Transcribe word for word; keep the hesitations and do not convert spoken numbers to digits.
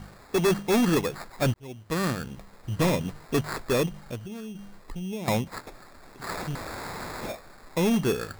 It was odorless until burned. Then it spread a very pronounced odor.